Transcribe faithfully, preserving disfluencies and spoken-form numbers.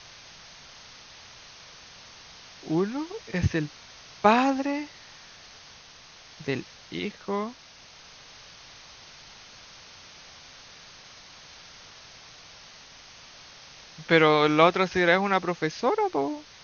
Uno es el padre del hijo pero la otra será una profesora, po.